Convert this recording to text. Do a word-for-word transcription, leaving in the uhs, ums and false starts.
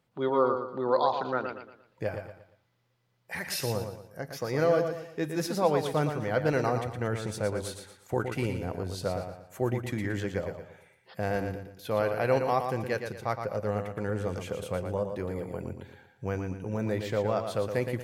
we were we were off and running. Yeah. yeah. Excellent. Excellent. You know, it, it, this is always fun for me. I've been an entrepreneur since I was fourteen. That was uh, forty-two years ago. And so I, I don't often get to talk to other entrepreneurs on the show, so I love doing it when when when they show up. So thank you